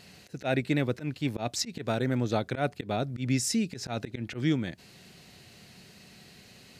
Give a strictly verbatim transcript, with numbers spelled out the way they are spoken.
तारिकीन वतन की वापसी के बारे में मुज़ाकरात के बाद बीबीसी के साथ एक इंटरव्यू में